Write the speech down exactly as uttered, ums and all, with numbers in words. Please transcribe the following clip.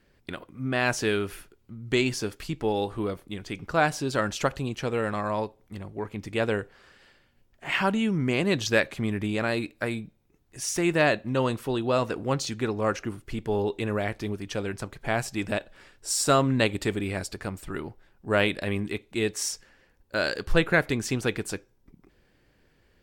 you know, massive base of people who have, you know, taken classes, are instructing each other, and are all, you know, working together. How do you manage that community? And I, I say that knowing fully well that once you get a large group of people interacting with each other in some capacity, that some negativity has to come through, right? I mean, it, it's uh, playcrafting seems like it's a